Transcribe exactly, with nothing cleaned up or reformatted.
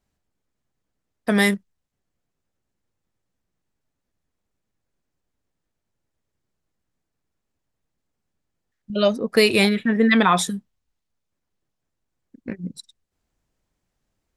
تمام. خلاص اوكي، يعني احنا عايزين نعمل عشرة. ماشي.